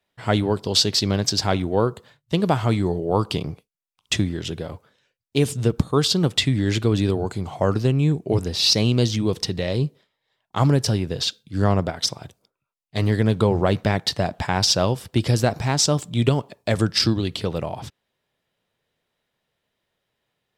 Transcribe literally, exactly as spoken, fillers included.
how you work those sixty minutes is how you work. Think about how you were working two years ago. If the person of two years ago is either working harder than you or the same as you of today, I'm going to tell you this, you're on a backslide. And you're going to go right back to that past self, because that past self, you don't ever truly kill it off.